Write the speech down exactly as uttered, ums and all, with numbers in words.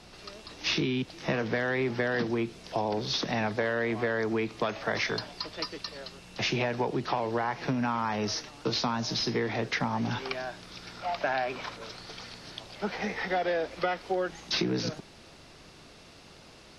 She had a very, very weak pulse and a very, very weak blood pressure. She had what we call raccoon eyes, those signs of severe head trauma. Bag. Okay, I got a backboard. She was